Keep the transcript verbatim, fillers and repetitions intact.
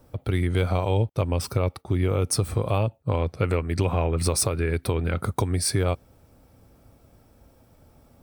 pri vé há ó, tá má skrátku J E C F A, a to je veľmi dlhá, ale v zásade je to nejaká komisia.